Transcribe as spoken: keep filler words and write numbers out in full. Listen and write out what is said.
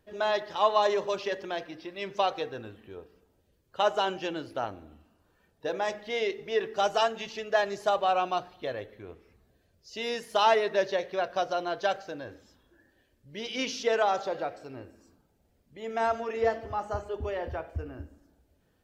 etmek, havayı hoş etmek için infak ediniz diyor. Kazancınızdan. Demek ki bir kazanç içinde nisap aramak gerekiyor. Siz sahi edecek ve kazanacaksınız. Bir iş yeri açacaksınız. Bir memuriyet masası koyacaksınız.